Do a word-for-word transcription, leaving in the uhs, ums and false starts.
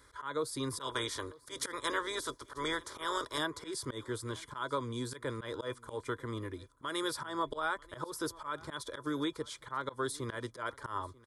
Chicago Scene Salvation, featuring interviews with the premier talent and tastemakers in the Chicago music and nightlife culture community. My name is Haima Black. I host this podcast every week at Chicago versus United dot com.